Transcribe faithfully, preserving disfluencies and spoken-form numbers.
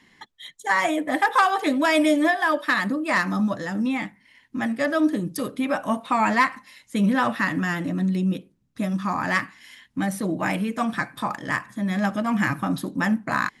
ใช่แต่ถ้าพอมาถึงวัยหนึ่งถ้าเราผ่านทุกอย่างมาหมดแล้วเนี่ยมันก็ต้องถึงจุดที่แบบโอ้พอละสิ่งที่เราผ่านมาเนี่ยมันลิมิตเพียงพอละมาสู่วัยที่ต้องพักผ่อนละฉะนั้นเราก็ต้องหาความสุขบั้นปลาย